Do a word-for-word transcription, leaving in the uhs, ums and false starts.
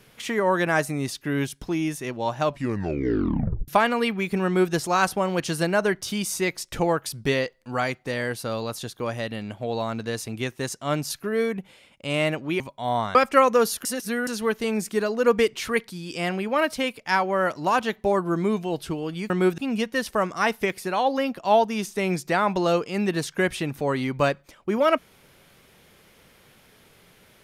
Make sure you're organizing these screws, please. It will help you in the Finally, we can remove this last one, which is another T six Torx bit right there. So let's just go ahead and hold on to this and get this unscrewed. And we've on. After all those screws, this is where things get a little bit tricky, and we want to take our logic board removal tool. You can remove, you can get this from iFixit. I'll link all these things down below in the description for you, but we want to